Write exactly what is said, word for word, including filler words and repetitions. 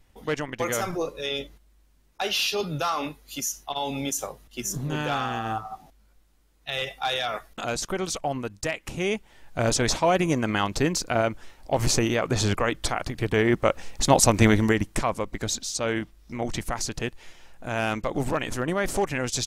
Where do you want me to For go? For example, uh, I shot down his own missile, his nah. uh, I R. Uh, Squiddle's on the deck here, uh, so he's hiding in the mountains. Um, obviously, yeah, this is a great tactic to do, but it's not something we can really cover because it's so multifaceted. Um, but we'll run it through anyway. Fortunato is just